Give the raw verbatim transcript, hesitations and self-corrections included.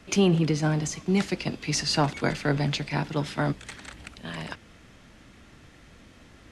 He designed a significant piece of software for a venture capital firm. I